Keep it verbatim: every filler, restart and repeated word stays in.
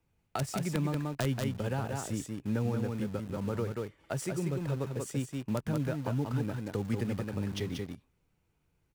ꯑꯁꯤꯒꯤꯗꯃꯛ ꯑꯩꯒꯤ ꯚꯔꯥ ꯑꯁꯤ ꯅꯉꯣꯟꯗ ꯄꯤꯕ ꯉꯝꯃꯔꯣꯏ꯫ ꯑꯁꯤꯒꯨꯝꯕ ꯊꯕꯛ ꯑꯁꯤ ꯃꯊꯪꯗ ꯑꯃꯨꯛ ꯍꯟꯅ ꯇꯧꯕꯤꯗꯅꯕ ꯈꯪꯍꯟꯖꯔꯤ꯫